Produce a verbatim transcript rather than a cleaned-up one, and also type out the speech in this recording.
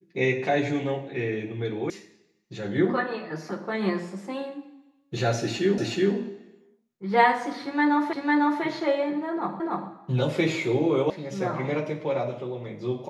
É, Kaiju não, é, número oito. Já viu? Conheço, conheço, sim. Já assistiu? Assistiu? Já assisti, mas não, fechei, mas não fechei ainda não. Não, não fechou? Eu, assim, essa é a primeira temporada, pelo menos. O